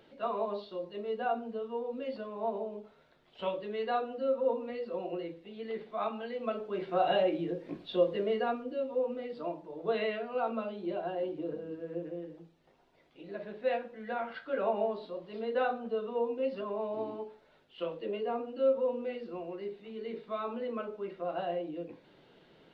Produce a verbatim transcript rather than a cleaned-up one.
Sortez mesdames de vos maisons, sortez mesdames de vos maisons, les filles, les femmes, les mal coiffées, sortez mesdames de vos maisons pour voir la mariaille. Il la fait faire plus large que long, sortez mesdames de vos maisons, sortez mesdames de vos maisons, les filles, les femmes, les mal coiffées.